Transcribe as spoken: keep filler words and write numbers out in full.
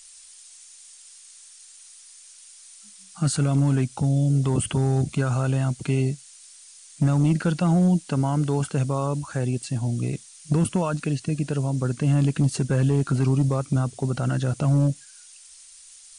अस्सलामुअलैकुम दोस्तों, क्या हाल है आपके। मैं उम्मीद करता हूँ तमाम दोस्त अहबाब खैरियत से होंगे। दोस्तों, आज के रिश्ते की तरफ हम बढ़ते हैं, लेकिन इससे पहले एक ज़रूरी बात मैं आपको बताना चाहता हूँ